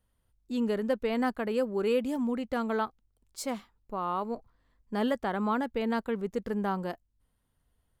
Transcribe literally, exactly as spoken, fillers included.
இங்க இருந்த பேனா கடைய ஒரேடியா மூடிட்டாங்களாம், ச்சே பாவம் நல்ல தரமான பேனாக்கள் வித்துட்டு இருந்தாங்க.